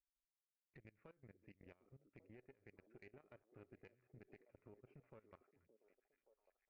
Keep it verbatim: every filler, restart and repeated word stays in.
In den folgenden sieben Jahren regierte er Venezuela als Präsident mit diktatorischen Vollmachten.